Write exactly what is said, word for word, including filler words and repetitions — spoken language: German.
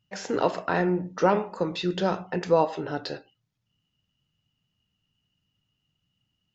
Jackson auf einem Drumcomputer entworfen hatte.